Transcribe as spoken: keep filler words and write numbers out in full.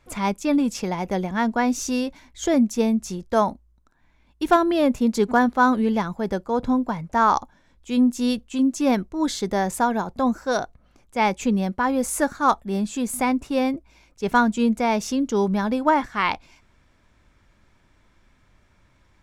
才建立起来的两岸关系瞬间急冻。一方面停止官方与两会的沟通管道，军机军舰不时的骚扰恫吓。在去年八月四号连续三天，解放军在新竹苗栗外海